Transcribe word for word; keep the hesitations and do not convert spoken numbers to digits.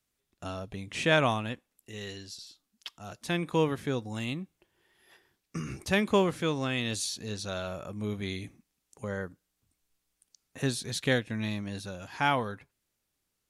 uh, being shed on it is uh, ten Cloverfield Lane. ten Cloverfield Lane is is a, a movie where his his character name is uh, Howard.